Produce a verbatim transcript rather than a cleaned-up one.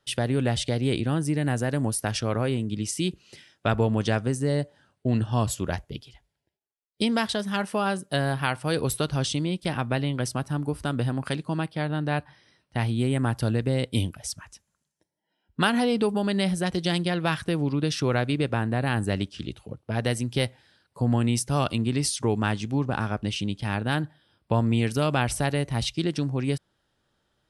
کشوری و لشکری ایران زیر نظر مستشارهای انگلیسی و با مجوز اونها صورت بگیره. این بخش از حرفا از حرفهای استاد هاشمی که اول این قسمت هم گفتم به همون خیلی کمک کردن در تهیه مطالب این قسمت. مرحله دوم نهضت جنگل وقت ورود شوروی به بندر انزلی کلید خورد. بعد از اینکه کمونیست‌ها انگلیس رو مجبور به عقب نشینی کردن، با میرزا بر سر تشکیل جمهوری